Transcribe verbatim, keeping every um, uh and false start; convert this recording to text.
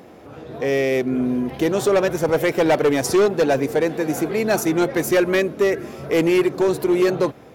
Eh, que no solamente se refleja en la premiación de las diferentes disciplinas, sino especialmente en ir construyendo